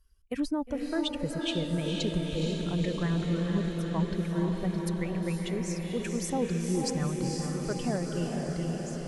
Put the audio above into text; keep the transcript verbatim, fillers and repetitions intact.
It was not the first visit she had made to the big, underground room with its vaulted roof and its great ranges, which were seldom used nowadays, for Kara gave her the days.